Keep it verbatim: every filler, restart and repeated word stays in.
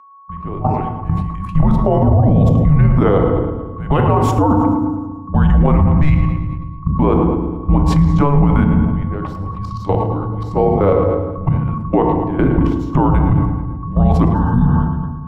Because if, if he was following the rules, you knew that he might not start where you want him to be, but once he's done with it, it'll be an excellent piece of software. We saw that with what we did, which started with rules of